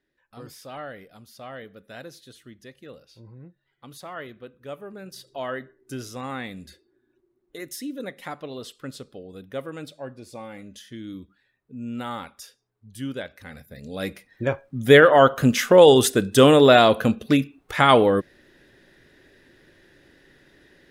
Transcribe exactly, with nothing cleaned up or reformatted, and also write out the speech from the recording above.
I'm sorry. I'm sorry, but that is just ridiculous. Mm-hmm. I'm sorry, but governments are designed. It's even a capitalist principle that governments are designed to not do that kind of thing. Like, yeah. there are controls that don't allow complete power.